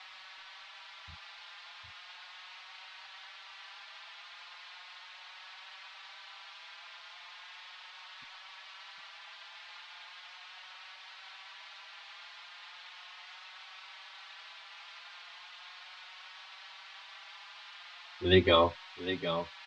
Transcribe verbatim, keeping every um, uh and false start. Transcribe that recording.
Legal, legal.